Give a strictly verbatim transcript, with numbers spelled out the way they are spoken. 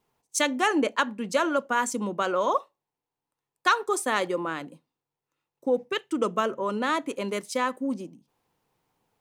caggal nde Abdou Diallo paasi mo bal o kanko Sadio Mané ko pettuɗo bal o naati e nder caakuuji ɗi